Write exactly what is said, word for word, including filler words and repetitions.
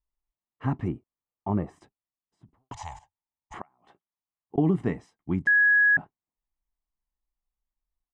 Happy, honest, supportive, proud. All of this we do.